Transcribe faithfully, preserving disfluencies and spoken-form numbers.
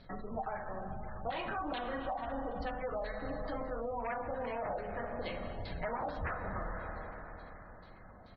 Land called members that haven't picked up your letter, please come to room one seven eight at eight today. And let us